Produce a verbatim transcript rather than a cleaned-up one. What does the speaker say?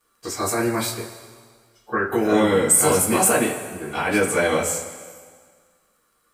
と刺さりまして。これごほんめ。そうですね。まさに。ありがとうございます。